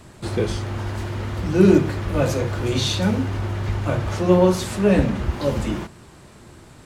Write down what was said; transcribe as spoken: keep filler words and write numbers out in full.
This. Luke was a Christian, a close friend of the